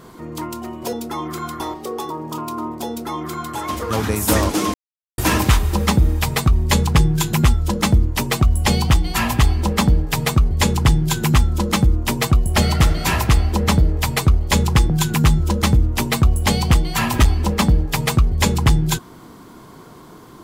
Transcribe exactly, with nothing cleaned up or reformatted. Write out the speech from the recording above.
No days off.